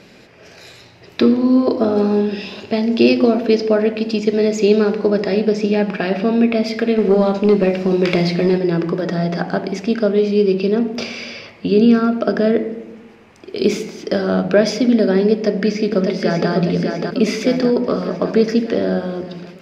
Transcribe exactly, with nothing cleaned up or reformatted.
तो पैनकेक और face powder की चीज़ें मैंने सेम आपको बताई, बस ये आप ड्राई फॉर्म में टेस्ट करें, वो आपने वेट फॉर्म में टेस्ट करना है, मैंने आपको बताया था। अब इसकी कवरेज ये देखिए ना, यानी आप अगर इस ब्रश से भी लगाएंगे तब भी इसकी कवरेज ज़्यादा आ रही है ज़्यादा। इससे तो ऑब्वियसली